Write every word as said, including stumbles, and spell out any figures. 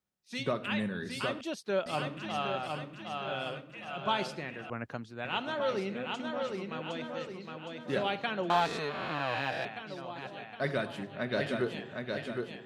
See, documentaries. I, see, I'm just a, a, I'm just a, a, a, a bystander when it comes to that. I'm not really into it. I'm not really into my wife. Is, my wife. Yeah. So I kind of watch it. I kind of watch it. I got you. I got you. I got you.